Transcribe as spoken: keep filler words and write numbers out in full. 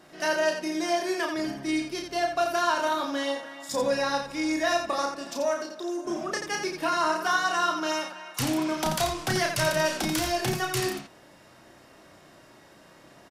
तेरे दिलेरी न मिलती किते बाजारा में, सोया की रे बात छोड़ तू ढूंढ के दिखा हजारा में, खून में पंप ये करे दिलेरी न मिलती।